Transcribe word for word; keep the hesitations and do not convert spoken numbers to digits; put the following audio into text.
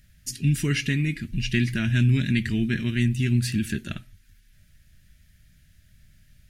ist unvollständig und stellt daher nur eine grobe Orientierungshilfe dar.